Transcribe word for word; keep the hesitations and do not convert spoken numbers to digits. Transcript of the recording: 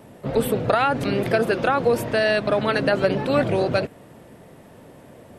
Cu sub brad, cărți de dragoste, romane de aventuri.